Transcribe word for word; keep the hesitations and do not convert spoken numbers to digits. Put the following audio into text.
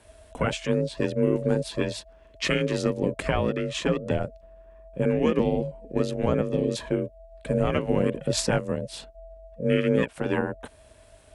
questions, his movements, his changes of locality showed that, and Woodhull was one of those who cannot avoid a severance, needing it for their